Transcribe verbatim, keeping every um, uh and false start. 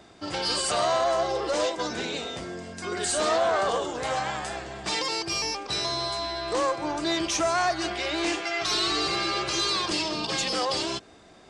It's all over me, but it's alright. Go on and try again. But you know,